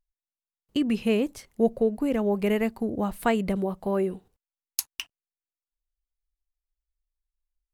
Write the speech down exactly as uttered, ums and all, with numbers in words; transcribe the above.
E B H gũkũngũĩra wongerereku wa faida mwaka ũyũ.